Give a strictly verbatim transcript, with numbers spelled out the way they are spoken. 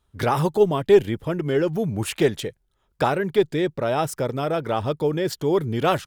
ગ્રાહકો માટે રિફંડ મેળવવું મુશ્કેલ છે કારણ કે તે પ્રયાસ કરનારા ગ્રાહકોને સ્ટોર નિરાશ